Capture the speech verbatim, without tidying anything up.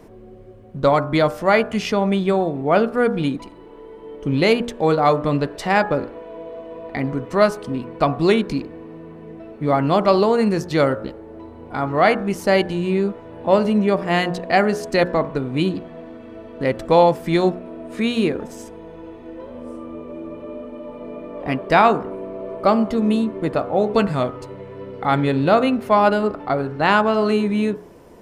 Don't be afraid to show me your vulnerability, to lay it all out on the table, and to trust me completely. You are not alone in this journey. I'm right beside you, holding your hand every step of the way. Let go of your fears and doubt. Come to me with an open heart. I'm your loving Father. I will never leave you